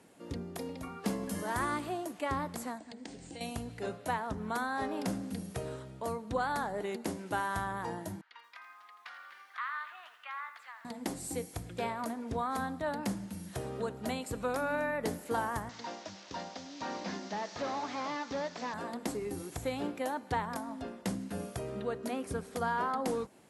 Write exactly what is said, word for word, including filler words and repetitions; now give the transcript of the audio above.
I ain't got time to think about money or what it can buy. I ain't got time to sit down and wonder what makes a bird fly. And I don't have the time to think about what makes a flower